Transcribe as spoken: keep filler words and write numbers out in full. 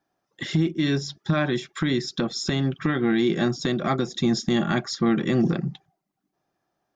He is parish priest of Saint Gregory and Saint Augustine's near Oxford, England.